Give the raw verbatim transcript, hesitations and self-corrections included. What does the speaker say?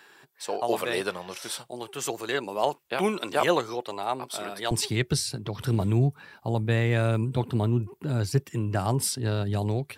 Zo allebei, overleden ondertussen. Ondertussen overleden, maar wel ja. toen een ja. hele grote naam. Uh, Jan Schepens, dokter Manu. Allebei, uh, dokter Manu uh, zit in Daans, uh, Jan ook.